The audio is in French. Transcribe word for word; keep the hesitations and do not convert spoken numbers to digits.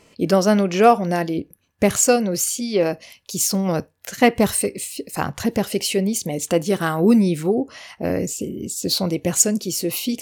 Et dans un autre genre, on a les personnes aussi euh, qui sont très, perfe- enfin, très perfectionnistes, mais c'est-à-dire à un haut niveau. Euh, c'est, ce sont des personnes qui se fixent